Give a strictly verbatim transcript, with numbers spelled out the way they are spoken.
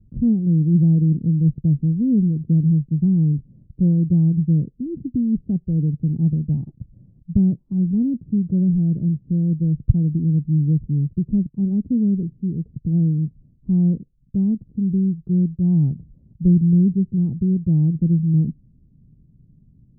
currently residing in this special room that Jen has designed for dogs that need to be separated from other dogs. But I wanted to go ahead and share this part of the interview with you because I like the way that she explains how dogs can be good dogs. They may just not be a dog that is meant